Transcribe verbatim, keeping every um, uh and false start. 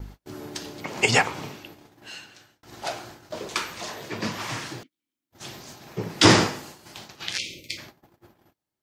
Y ya.